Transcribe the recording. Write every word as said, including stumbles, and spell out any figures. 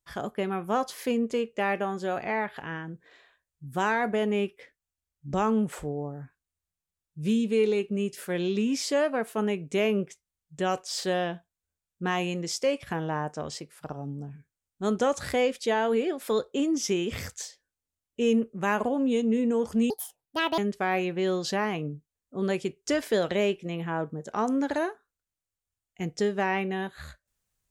Oké, okay, maar wat vind ik daar dan zo erg aan? Waar ben ik bang voor? Wie wil ik niet verliezen, waarvan ik denk dat ze mij in de steek gaan laten als ik verander? Want dat geeft jou heel veel inzicht in waarom je nu nog niet daar bent waar je wil zijn. Omdat je te veel rekening houdt met anderen en te weinig